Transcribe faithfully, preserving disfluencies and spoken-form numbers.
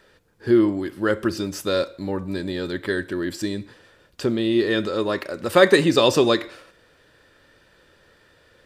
who represents that more than any other character we've seen to me. And uh, like the fact that he's also like,